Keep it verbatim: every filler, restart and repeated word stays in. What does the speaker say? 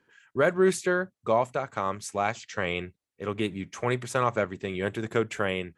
red rooster golf dot com slash train. It'll get you twenty percent off everything. You enter the code train.